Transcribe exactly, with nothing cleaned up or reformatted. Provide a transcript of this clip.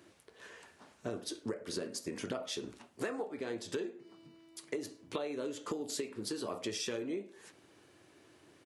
uh, represents the introduction. Then what we're going to do is play those chord sequences I've just shown you.